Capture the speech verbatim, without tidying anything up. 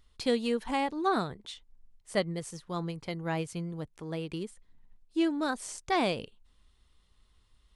till you've had lunch," said Missus Wilmington, rising with the ladies. "You must stay."